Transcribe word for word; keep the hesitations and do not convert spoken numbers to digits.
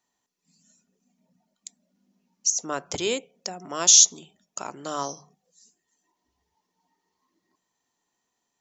смотреть домашний канал